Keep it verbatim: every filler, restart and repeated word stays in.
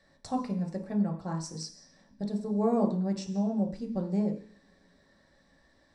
talking of the criminal classes, but of the world in which normal people live.